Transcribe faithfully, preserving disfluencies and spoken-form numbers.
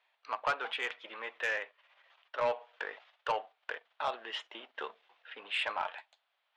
Ma quando cerchi di mettere troppe toppe al vestito, finisce male.